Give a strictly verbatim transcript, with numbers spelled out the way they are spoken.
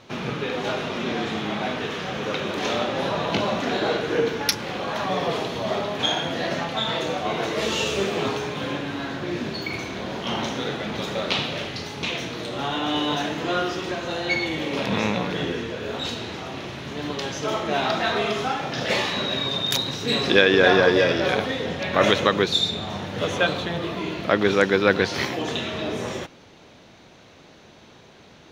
Ya ya ya ya ya. Bagus bagus. Bagus bagus bagus.